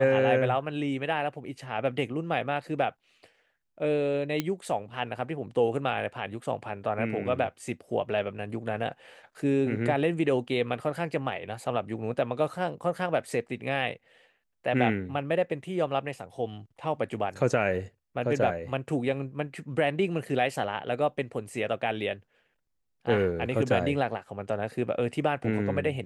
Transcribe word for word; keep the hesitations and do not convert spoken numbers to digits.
มหาลัยไปแล้วมันรีไม่ได้แล้วผมอิจฉาแบบเด็กรุ่นใหม่มากคือแบบเออในยุคสองพันนะครับที่ผมโตขึ้นมาเนี่ยผ่านยุคสองพันตอนนั้นผมก็แบบสิบขวบอะไรแบบนั้นยุคนั้นอะคืออือฮึการเล่นวิดีโอเกมมันค่อนข้างจะใหม่นะสำหรับยุคนู้นแต่มันก็ค่อนข้างค่อนข้างแบบเสพติดง่ายแต่แบบอืมมันไม่ได้เป็นที่ยอมรับในสังคมเท่าปัจจุบันเข้าใจมันเป็นเข้าใจแบบมันถูกยังมันแบรนดิ้งมันคือไร้สาระแล้วก็เป็นผลเสียต่อการเรียน อ่ะเอออันนี้คือแบเข้าใจรนดิ้งหลักๆของมันตอนนั้นคือแบบเออที่บ้านผอืมเขาก็ไม่ได้มเห็น